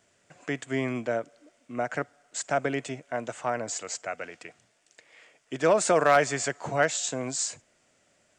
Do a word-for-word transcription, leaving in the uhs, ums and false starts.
between the macro stability and the financial stability. It also raises the questions